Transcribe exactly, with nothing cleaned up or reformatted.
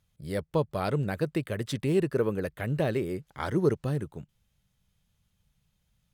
எப்பப் பாரும் நகத்தை கடிச்சுட்டே இருக்கிறவங்கள கண்டாலே அருவருப்பா இருக்கும்.